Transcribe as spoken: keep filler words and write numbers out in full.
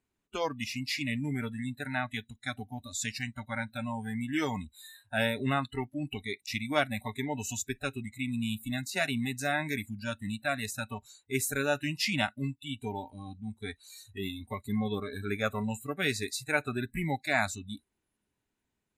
quattordici in Cina il numero degli internauti ha toccato quota seicentoquarantanove milioni. Eh, un altro punto che ci riguarda, in qualche modo sospettato di crimini finanziari, Mezang, rifugiato in Italia, è stato estradato in Cina. Un titolo eh, dunque eh, in qualche modo legato al nostro paese. Si tratta del primo caso di